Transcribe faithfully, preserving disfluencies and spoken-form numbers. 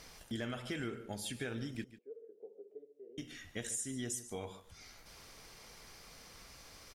Il a marqué le en Super League turque contre Kayseri Erciyesspor.